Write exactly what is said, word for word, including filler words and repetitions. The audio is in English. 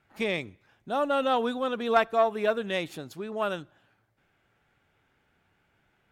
king. No, no, no. We want to be like all the other nations. We want to